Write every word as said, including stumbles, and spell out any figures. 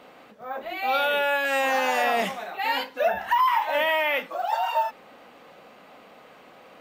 Egy! Egy!